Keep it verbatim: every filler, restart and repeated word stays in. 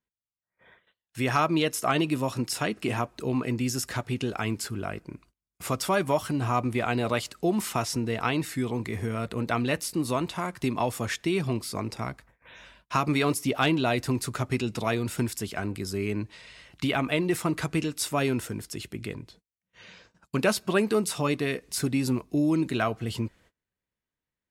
Wir haben jetzt einige Wochen Zeit gehabt, um in dieses Kapitel einzuleiten. Vor zwei Wochen haben wir eine recht umfassende Einführung gehört und am letzten Sonntag, dem Auferstehungssonntag, haben wir uns die Einleitung zu Kapitel dreiundfünfzig angesehen, die am Ende von Kapitel zweiundfünfzig beginnt. Und das bringt uns heute zu diesem unglaublichen